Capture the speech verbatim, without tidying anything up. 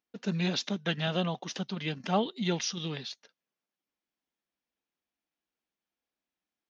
També ha estat danyada en el costat oriental i el sud-oest.